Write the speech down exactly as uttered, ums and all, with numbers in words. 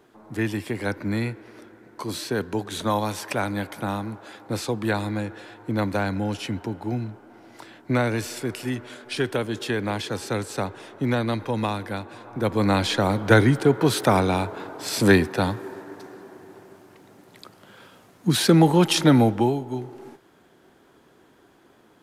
Velikega dne, ko se Bog znova sklanja k nam, nas objame in nam daje moč in pogum, naj razsvetli še ta večer naša srca in naj nam pomaga, da bo naša daritev postala sveta. Vsemogočnemu Bogu,